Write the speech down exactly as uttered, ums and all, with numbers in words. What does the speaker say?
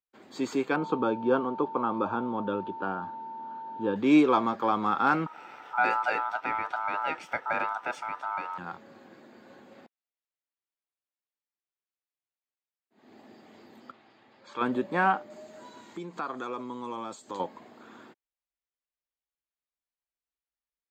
sisihkan sebagian untuk penambahan modal kita. Jadi lama-kelamaan ya. Selanjutnya, pintar dalam mengelola stok.